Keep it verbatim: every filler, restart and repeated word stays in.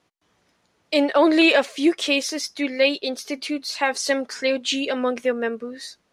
In only a few cases do lay institutes have some clergy among their members.